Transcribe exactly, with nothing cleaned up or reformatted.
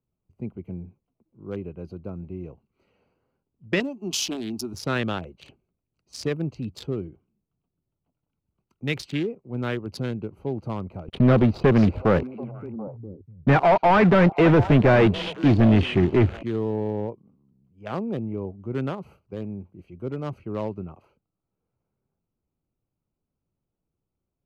think we can read it as a done deal. Bennett and Sheens are the same age, seventy-two. Next year, when they return to full-time coaching, they'll be seventy-three. Now, I don't ever think age is an issue. If you're young and you're good enough, then if you're good enough, you're old enough.